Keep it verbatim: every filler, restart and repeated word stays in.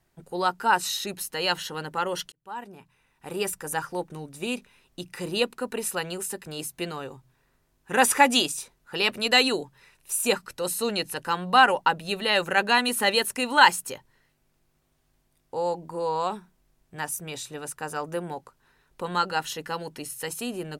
У кулака сшиб стоявшего на порожке парня, резко захлопнул дверь и крепко прислонился к ней спиною. «Расходись! Хлеб не даю! Всех, кто сунется к амбару, объявляю врагами советской власти!» «Ого!» — насмешливо сказал Дымок, помогавший кому-то из соседей